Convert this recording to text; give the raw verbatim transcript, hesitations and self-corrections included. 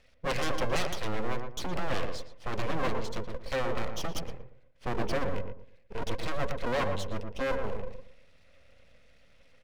But after that, however, two days for the Indians to prepare that chicken for the journey and to cover the Columbus with blood oil.